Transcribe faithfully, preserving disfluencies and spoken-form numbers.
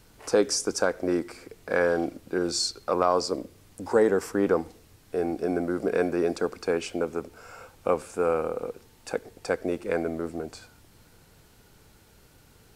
takes the technique and there's allows them greater freedom in, in the movement and the interpretation of the of the te technique and the movement.